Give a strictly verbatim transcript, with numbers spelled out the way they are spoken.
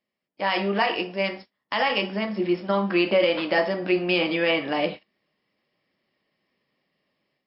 Yeah, you like exams. I like exams if it's non-graded and it doesn't bring me anywhere in life.